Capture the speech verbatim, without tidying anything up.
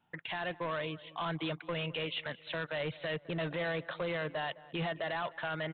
categories on the employee engagement survey. So, you know, very clear that you had that outcome. And